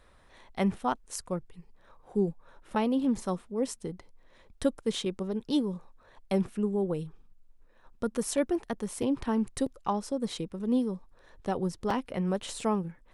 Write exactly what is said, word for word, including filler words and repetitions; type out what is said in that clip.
and fought the scorpion, who, finding himself worsted, took the shape of an eagle and flew away. But the serpent at the same time took also the shape of an eagle, that was black and much stronger,